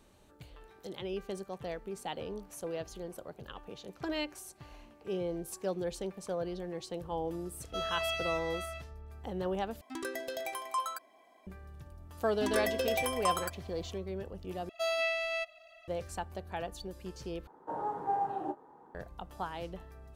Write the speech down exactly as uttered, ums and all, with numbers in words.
in any physical therapy setting. So we have students that work in outpatient clinics, in skilled nursing facilities or nursing homes, in hospitals. And then we have a further their education. We have an articulation agreement with U W. They accept the credits from the P T A for applied